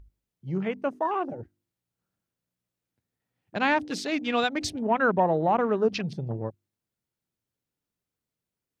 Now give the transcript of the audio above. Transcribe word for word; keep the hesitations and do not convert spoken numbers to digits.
You hate the Father. And I have to say, you know, that makes me wonder about a lot of religions in the world.